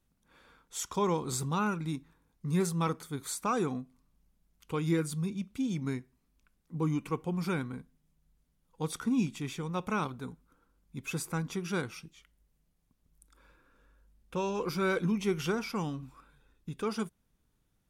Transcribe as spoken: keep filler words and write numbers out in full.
Skoro zmarli nie zmartwychwstają, to jedzmy i pijmy, bo jutro pomrzemy. Ocknijcie się naprawdę i przestańcie grzeszyć. To, że ludzie grzeszą i to, że